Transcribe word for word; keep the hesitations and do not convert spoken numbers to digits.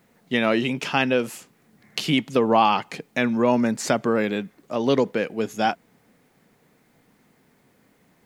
you know, you can kind of keep The Rock and Roman separated a little bit with that.